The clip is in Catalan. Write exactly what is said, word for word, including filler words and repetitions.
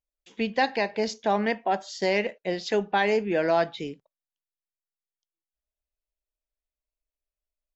Sospita que aquest home pot ser el seu pare biològic.